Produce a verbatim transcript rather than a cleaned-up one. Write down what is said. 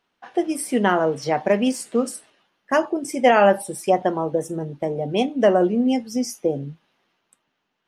L'impacte addicional als ja previstos cal considerar l'associat amb el desmantellament de la línia existent.